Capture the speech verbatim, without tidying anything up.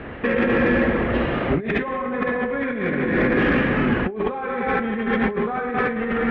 Нічого не повинен.